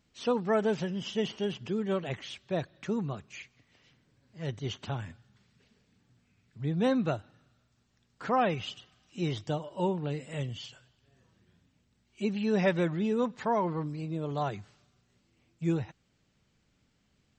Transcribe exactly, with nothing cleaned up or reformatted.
So, brothers and sisters, do not expect too much at this time. Remember, Christ is the only answer. If you have a real problem in your life, you